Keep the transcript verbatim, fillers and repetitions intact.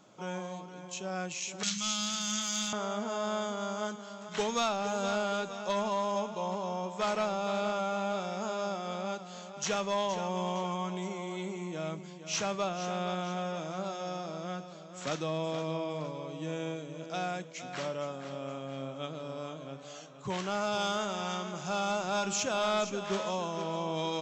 چشم من بود آب آورد جوانیم شود فدای اکبرت کنم هر شب دعا